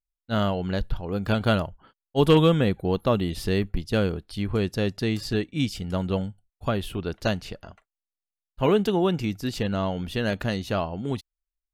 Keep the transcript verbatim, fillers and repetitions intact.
那我们来讨论看看哦，欧洲跟美国到底谁比较有机会在这一次疫情当中快速的站起来啊？讨论这个问题之前呢，我们先来看一下哦，目前